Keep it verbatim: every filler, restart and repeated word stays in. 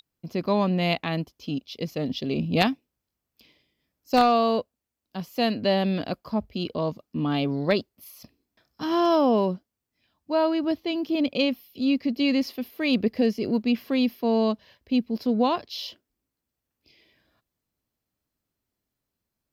to go on there and teach, essentially. Yeah. So I sent them a copy of my rates. Oh, well, we were thinking if you could do this for free because it would be free for people to watch.